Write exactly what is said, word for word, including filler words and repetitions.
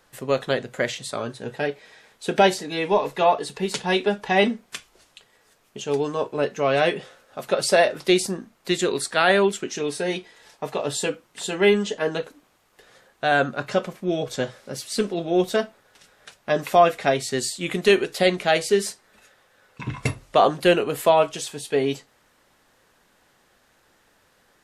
for working out the pressure signs, okay? So basically what I've got is a piece of paper, pen, which I will not let dry out. I've got a set of decent digital scales, which you'll see. I've got a sy syringe and a, um, a cup of water, a simple water, and five cases. You can do it with ten cases, but I'm doing it with five just for speed.